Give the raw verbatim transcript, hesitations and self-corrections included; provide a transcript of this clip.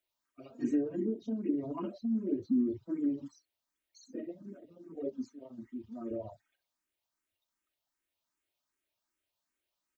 Is there any somebody you want to, or is you pretty stand? I don't know what this one is right off.